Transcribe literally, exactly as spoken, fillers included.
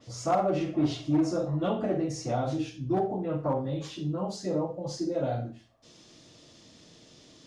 Salas de pesquisa não credenciadas documentalmente não serão consideradas.